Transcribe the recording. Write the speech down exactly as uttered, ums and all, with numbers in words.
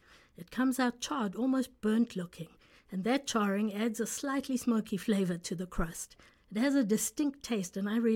It comes out charred, almost burnt looking, and that charring adds a slightly smoky flavor to the crust. It has a distinct taste, and I really